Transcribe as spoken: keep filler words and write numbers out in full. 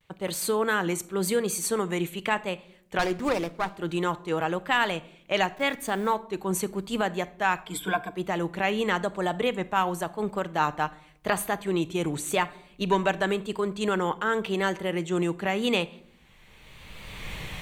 persona. Le esplosioni si sono verificate tra le due e le quattro di notte ora locale. È la terza notte consecutiva di attacchi sulla capitale ucraina dopo la breve pausa concordata tra Stati Uniti e Russia. I bombardamenti continuano anche in altre regioni ucraine